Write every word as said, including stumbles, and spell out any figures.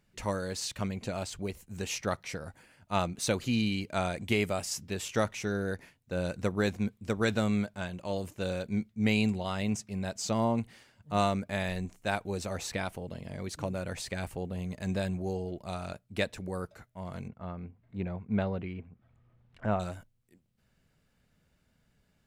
Taurus coming to us with the structure. Um, so he uh, gave us the structure, the the rhythm, the rhythm, and all of the m- main lines in that song, um, and that was our scaffolding. I always call that our scaffolding, and then we'll uh, get to work on um, you know melody. Uh,